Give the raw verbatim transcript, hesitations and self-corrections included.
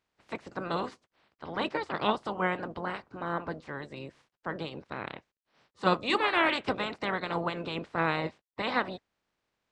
six at the most. The Lakers are also wearing the Black Mamba jerseys for Game five. So if you weren't already convinced they were going to win Game five, they have